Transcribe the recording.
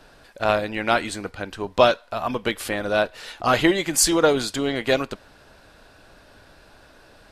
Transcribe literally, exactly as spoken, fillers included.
uh, and you're not using the pen tool, but uh, I'm a big fan of that. Uh, here you can see what I was doing again with the